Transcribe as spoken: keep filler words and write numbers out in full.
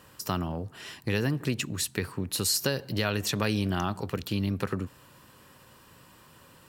stanou. Kde je ten klíč úspěchu? Co jste dělali třeba jinak oproti jiným produktům?